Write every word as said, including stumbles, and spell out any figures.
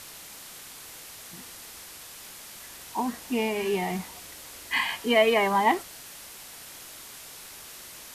Oke, iya. Iya iya, makanya